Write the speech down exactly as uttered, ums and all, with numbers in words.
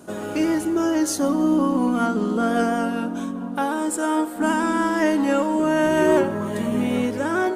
Is my soul, Allah, as I fly in your way to meet an